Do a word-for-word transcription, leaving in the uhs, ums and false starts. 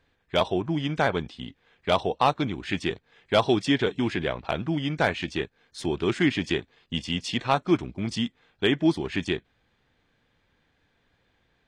然后录音带问题，然后阿戈纽事件，然后接着又是两盘录音带事件、所得税事件以及其他各种攻击，雷博佐事件。